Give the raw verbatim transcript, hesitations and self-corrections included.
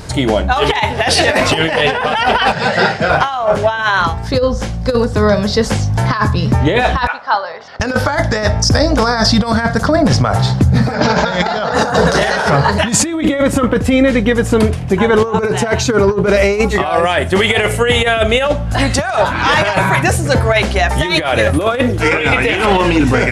ski one. Okay, that's Jimmy. Oh, wow. Feels good with the room. It's just happy. Yeah. Happy colors. And the fact that stained glass, you don't have to clean as much. There you go. Yeah. You see, we gave it some patina to give it some, to give it a little bit of texture and a little bit of age. All right. Do we get a free uh, meal? You do. I got a free. This is a great gift. Thank you got you. it. Lloyd? You don't want me to break it.